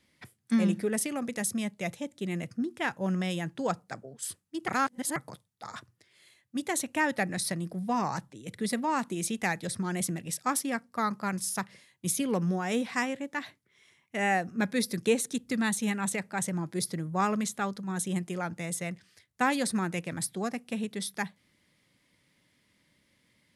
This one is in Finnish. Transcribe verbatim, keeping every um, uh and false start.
Mm. Eli kyllä silloin pitäisi miettiä, että hetkinen, että mikä on meidän tuottavuus, mitä se tarkoittaa, mitä se käytännössä niin kuin vaatii. Että kyllä se vaatii sitä, että jos mä oon esimerkiksi asiakkaan kanssa, niin silloin mua ei häiritä. Mä pystyn keskittymään siihen asiakkaaseen, mä oon pystynyt valmistautumaan siihen tilanteeseen. Tai jos mä oon tekemässä tuotekehitystä,